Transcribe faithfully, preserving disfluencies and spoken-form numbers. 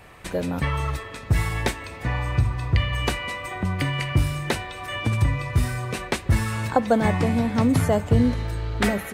करना। अब बनाते हैं हम सेकंड लस्सी।